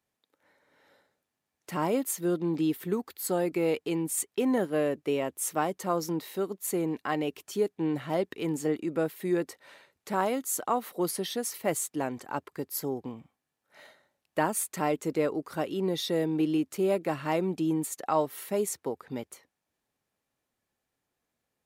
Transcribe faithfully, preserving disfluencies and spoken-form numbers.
Teils würden die Flugzeuge ins Innere der zweitausendvierzehn annektierten Halbinsel überführt, teils auf russisches Festland abgezogen. Das teilte der ukrainische Militärgeheimdienst auf Facebook mit.